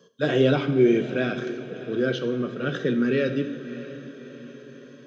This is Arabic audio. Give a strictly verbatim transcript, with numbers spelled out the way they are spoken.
لا هي لحم فراخ، وديها شاورما فراخ، الماريا دي